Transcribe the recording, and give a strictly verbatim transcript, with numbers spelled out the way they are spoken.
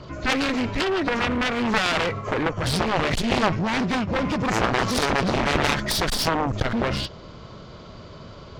Tagliare di più dovremmo arrivare. Quello possibile. Sì, guarda quanto profondo. Relax assoluta.